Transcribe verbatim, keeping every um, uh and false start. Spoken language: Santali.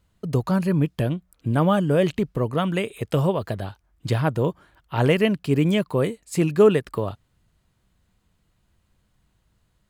ᱫᱳᱠᱟᱱ ᱨᱮ ᱢᱤᱫᱴᱟᱝ ᱱᱟᱶᱟ ᱞᱚᱭᱮᱞᱴᱤ ᱯᱨᱳᱜᱨᱟᱢ ᱞᱮ ᱮᱛᱚᱦᱚᱵ ᱟᱠᱟᱫᱟ ᱡᱟᱦᱟᱸ ᱫᱚ ᱟᱞᱮᱨᱮᱱ ᱠᱤᱨᱤᱧᱤᱭᱟᱹ ᱠᱚᱭ ᱥᱤᱞᱜᱟᱹᱣ ᱞᱮᱫ ᱠᱚᱣᱟ ᱾